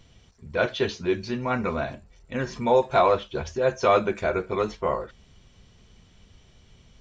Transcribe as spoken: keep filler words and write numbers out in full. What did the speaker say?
The Duchess lives in Wonderland, in a small palace just outside the Caterpillars' forest.